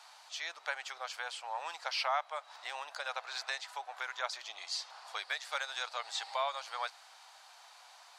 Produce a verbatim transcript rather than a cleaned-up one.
partido permitiu que nós tivéssemos uma única chapa e um único candidato a presidente, que foi o companheiro de Assis Diniz. Foi bem diferente do diretório municipal, nós tivemos